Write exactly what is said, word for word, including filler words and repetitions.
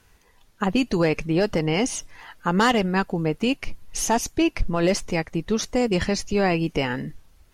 Adituek diotenez, hamar emakumetik zazpik molestiak dituzte digestioa egitean.